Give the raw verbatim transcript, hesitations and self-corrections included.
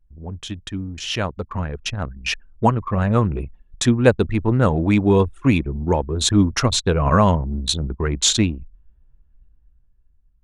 wanted to shout the cry of challenge, one cry only, to let the people know we were freedom robbers who trusted our arms and the great sea.